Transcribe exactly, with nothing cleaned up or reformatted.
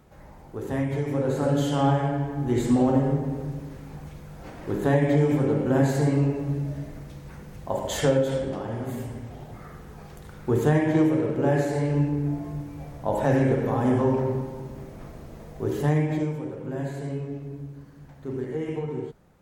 We thank you for the sunshine this morning. We thank you for the blessing of church life. We thank you for the blessing of having the Bible. We thank you for the blessing to be able to